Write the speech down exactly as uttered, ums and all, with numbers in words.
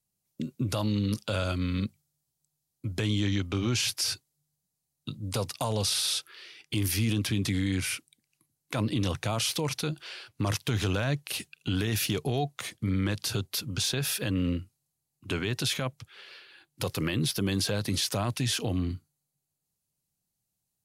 dan um, ben je je bewust dat alles in vierentwintig uur kan in elkaar storten, maar tegelijk leef je ook met het besef en de wetenschap dat de mens, de mensheid in staat is om